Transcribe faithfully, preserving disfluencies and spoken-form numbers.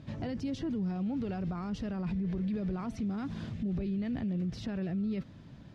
التي يشهدها منذ الأربع عشر لحظة بورقيبة بالعاصمة، مبينا أن الانتشار الأمني